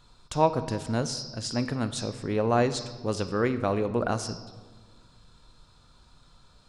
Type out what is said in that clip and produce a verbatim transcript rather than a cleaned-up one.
Talkativeness, as Lincoln himself realized, was a very valuable asset.